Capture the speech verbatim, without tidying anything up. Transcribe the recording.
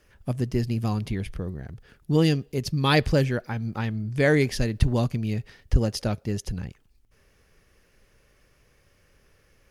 of the Disney Volunteers Program. William, it's my pleasure. I'm I'm very excited to welcome you to Let's Talk Diz tonight.